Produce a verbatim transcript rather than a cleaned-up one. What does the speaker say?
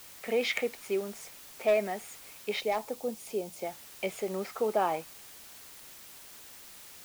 prescripziuns, temas e schliata cunscienzia essan nus curdai.